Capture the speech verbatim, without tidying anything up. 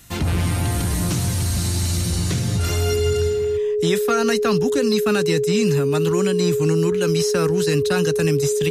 Efa nahita boky ny fanadihadina manoloana ny vonon'olona misa roa izay nitranga tany amin'ny district